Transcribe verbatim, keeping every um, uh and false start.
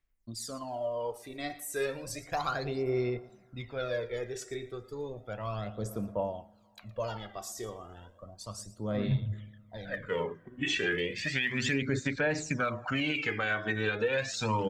Non sono finezze musicali di quelle che hai descritto tu, però questa è un po', un po' la mia passione. Ecco, non so se tu hai, hai- Ecco, dicevi, sì, sì, dicevi questi festival qui che vai a vedere adesso,